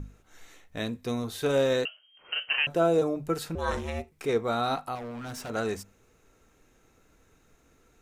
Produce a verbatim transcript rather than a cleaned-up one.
Entonces, trata de un personaje que va a una sala de